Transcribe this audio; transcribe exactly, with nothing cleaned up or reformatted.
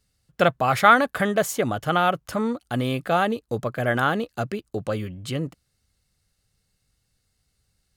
अत्र पाषाणखण्डस्य मथनार्थम् अनेकानि उपकरणानि अपि उपयुज्यन्ते